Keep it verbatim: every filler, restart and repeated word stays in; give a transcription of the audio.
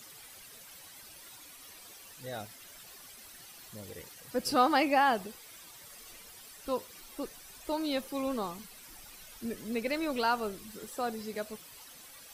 Yeah. No gre. Pač, oh my god. To, to, to mi je fuluno. Ne, ne gre mi v glavo, sorry, Žiga,